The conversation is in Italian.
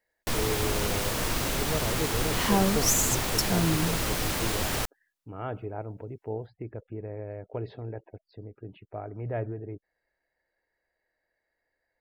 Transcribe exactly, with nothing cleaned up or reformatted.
House tone. Ma girare un po' di posti, capire quali sono le attrazioni principali. Mi dai due dritti?